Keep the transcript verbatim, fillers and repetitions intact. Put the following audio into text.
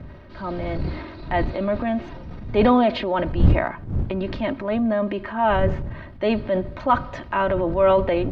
come in as immigrants, they don't actually want to be here. And you can't blame them because they've been plucked out of a world they